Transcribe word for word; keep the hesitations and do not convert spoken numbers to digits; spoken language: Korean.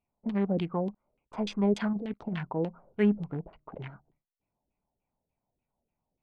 날 버리고 자신을 정결케 하고 의복을 바꾸라.